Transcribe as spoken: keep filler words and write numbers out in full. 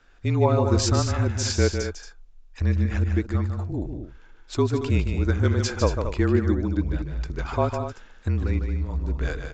Meanwhile the sun had set, and it had become cool. So the king, with the hermit's help, carried the wounded man to the hut and laid him on the bed.